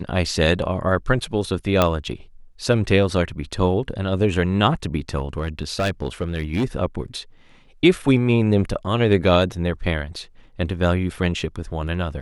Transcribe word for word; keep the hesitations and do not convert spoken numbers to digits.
I said, are our principles of theology. Some tales are to be told, and others are not to be told to our disciples from their youth upwards, if we mean them to honor the gods and their parents, and to value friendship with one another.